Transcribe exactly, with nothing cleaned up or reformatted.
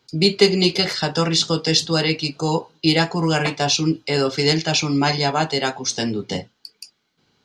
Bi teknikek jatorrizko testuarekiko irakurgarritasun edo fideltasun maila bat erakusten dute.